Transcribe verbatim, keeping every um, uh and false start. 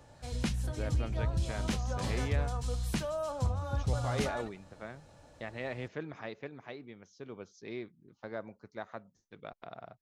زي افلام جاكي شان، بس هي مش واقعيه قوي، انت فاهم؟ يعني هي هي فيلم حقيقي، فيلم حقيقي بيمثله، بس ايه فجاه ممكن تلاقي حد بقى